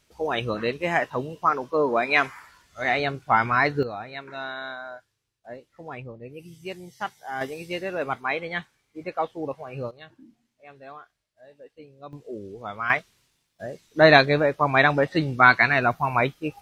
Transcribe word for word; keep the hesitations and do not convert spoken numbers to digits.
không ảnh hưởng đến cái hệ thống khoan động cơ của anh em. Đấy, anh em thoải mái rửa, anh em đấy, không ảnh hưởng đến những cái giết sắt, à, những cái giết về mặt máy này nhá. Chi tiết cao su là không ảnh hưởng nhá, anh em thấy không ạ? Đấy, vệ sinh ngâm ủ thoải mái. Đấy, đây là cái vệ khoang máy đang vệ sinh, và cái này là khoang máy